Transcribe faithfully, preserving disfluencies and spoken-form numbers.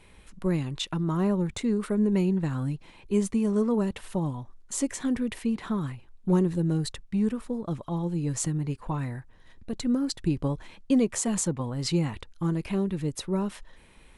branch, a mile or two from the main valley, is the Illilouette Fall, six hundred feet high, one of the most beautiful of all the Yosemite choir, but to most people inaccessible as yet on account of its rough,